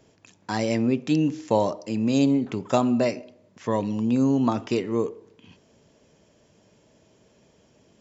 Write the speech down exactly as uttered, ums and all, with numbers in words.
I am waiting for Emaline to come back from New Market Road